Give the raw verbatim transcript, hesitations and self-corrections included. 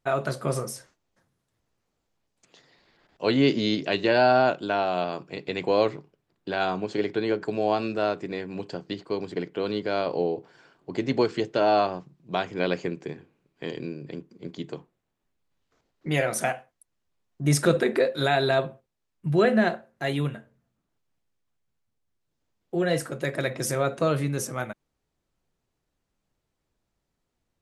a otras cosas. Oye, y allá la, en en Ecuador, la música electrónica, ¿cómo anda? ¿Tienes muchos discos de música electrónica? ¿O, o qué tipo de fiesta va a generar la gente en, en, en Quito? Mira, o sea, discoteca, la, la buena hay una, una discoteca a la que se va todo el fin de semana.